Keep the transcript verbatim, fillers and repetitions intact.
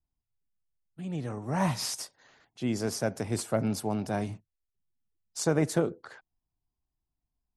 We need a rest, Jesus said to his friends one day. So they took